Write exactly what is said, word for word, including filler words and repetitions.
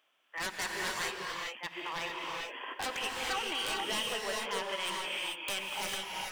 Definitely, definitely. Okay, tell me exactly what's happening in Texas